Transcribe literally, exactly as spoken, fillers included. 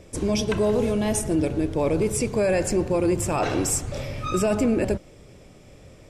Može da govori o nestandardnoj porodici koja je recimo porodica Adams. Zatim